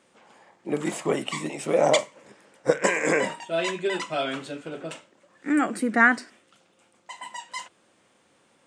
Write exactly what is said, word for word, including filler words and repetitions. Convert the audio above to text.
Lovely squeak, isn't it, sweetheart? So are you any good at poems then, Philippa? Not too bad.